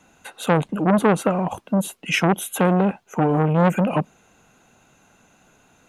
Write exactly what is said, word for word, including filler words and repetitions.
sollten unseres Erachtens die Schutzzölle für Oliven ab